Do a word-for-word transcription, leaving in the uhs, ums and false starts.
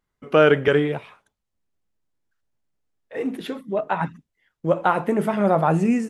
الطائر الجريح. انت شوف وقعت، وقعتني في احمد عبد العزيز.